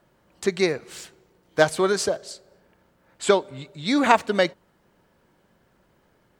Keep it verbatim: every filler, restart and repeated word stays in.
to give. That's what it says. So you have to make